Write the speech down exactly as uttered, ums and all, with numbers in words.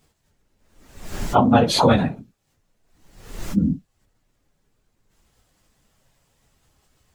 あんまり聞こえない。うん